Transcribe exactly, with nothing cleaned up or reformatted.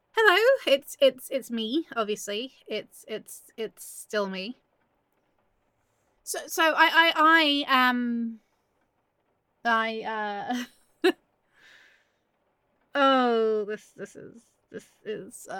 Hello, it's it's it's me. Obviously, it's it's it's still me. So so I I I um I uh oh this this is this is uh